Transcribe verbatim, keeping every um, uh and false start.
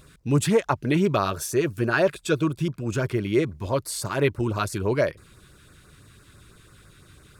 مجھے اپنے ہی باغ سے ونائک چترتھی پوجا کے لیے بہت سارے پھول حاصل ہو گئے۔